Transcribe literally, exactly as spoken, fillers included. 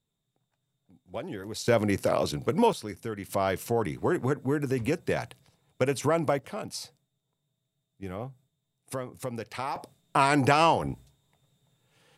one year it was seventy thousand, but mostly thirty-five, forty. Where, where, where do they get that? But it's run by cunts, you know, from, from the top on down.